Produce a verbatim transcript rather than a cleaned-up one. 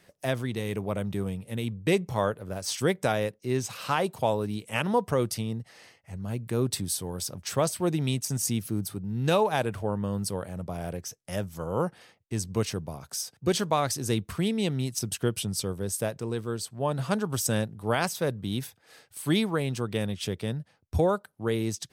every day to what I'm doing. And a big part of that strict diet is high quality animal protein and my go-to source of trustworthy meats and seafoods with no added hormones or antibiotics ever is ButcherBox. ButcherBox is a premium meat subscription service that delivers one hundred percent grass-fed beef, free-range organic chicken, pork raised